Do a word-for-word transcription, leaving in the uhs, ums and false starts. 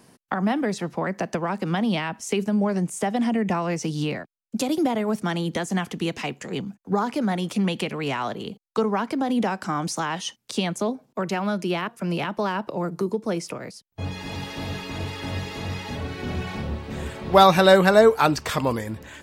Our members report that the Rocket Money app saved them more than seven hundred dollars a year. Getting better with money doesn't have to be a pipe dream. Rocket Money can make it a reality. Go to rocketmoney.com slash cancel or download the app from the Apple app or Google Play stores. Well, hello, hello, and come on in.